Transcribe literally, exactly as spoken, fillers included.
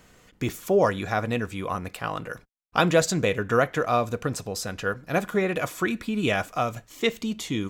before you have an interview on the calendar. I'm Justin Bader, director of the Principal Center, and I've created a free P D F of fifty-two